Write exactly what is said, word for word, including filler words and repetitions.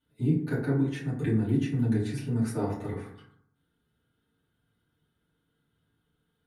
И, как обычно, при наличии многочисленных соавторов.